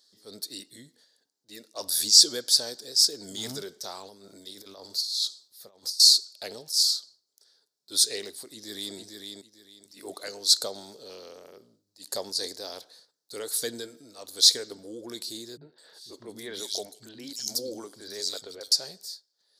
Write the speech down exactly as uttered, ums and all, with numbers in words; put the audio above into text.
punt e u, die een advieswebsite is in meerdere mm. talen, Nederlands, Frans, Engels. Dus eigenlijk voor iedereen, iedereen, iedereen die ook Engels kan, uh, die kan zich daar terugvinden naar de verschillende mogelijkheden. We proberen zo compleet mogelijk te zijn met de website.